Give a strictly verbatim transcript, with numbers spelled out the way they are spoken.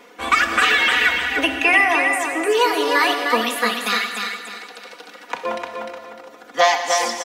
The girls really like boys like that. That's